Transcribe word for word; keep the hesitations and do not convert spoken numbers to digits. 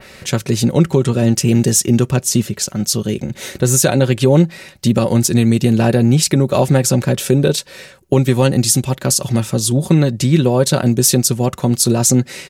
wirtschaftlichen und kulturellen Themen des Indo-Pazifiks anzuregen. Das ist ja eine Region, die bei uns in den Medien leider nicht genug Aufmerksamkeit findet. Und wir wollen in diesem Podcast auch mal versuchen, die Leute ein bisschen zu Wort kommen zu lassen,